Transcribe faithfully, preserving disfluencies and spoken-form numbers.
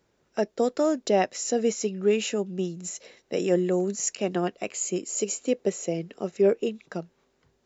A total debt servicing ratio means that your loans cannot exceed sixty percent of your income.